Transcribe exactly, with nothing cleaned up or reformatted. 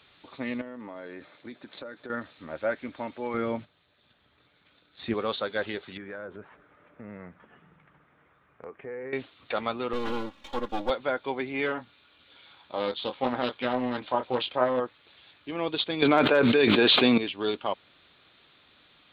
cleaner, my leak detector, my vacuum pump oil. See what else I got here for you guys. Hmm. Okay, got my little portable wet vac over here. Uh, it's a four and a half gallon, five horsepower. Even though this thing is not that big, this thing is really powerful.